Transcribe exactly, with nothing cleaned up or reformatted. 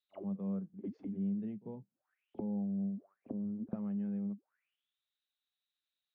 un motor bicilíndrico con un tamaño de unos